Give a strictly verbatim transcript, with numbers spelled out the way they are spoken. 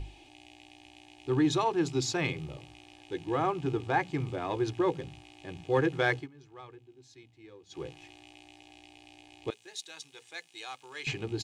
The result is the same, though. The ground to the vacuum valve is broken, and ported vacuum is routed to the C T O switch. But this doesn't affect the operation of the